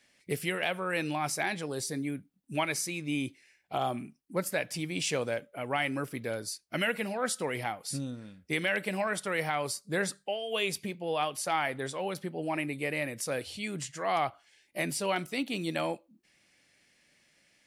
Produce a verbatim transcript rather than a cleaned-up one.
If you're ever in Los Angeles and you want to see the, um, what's that T V show that uh, Ryan Murphy does? American Horror Story House. Mm. The American Horror Story House, there's always people outside. There's always people wanting to get in. It's a huge draw. And so I'm thinking, you know,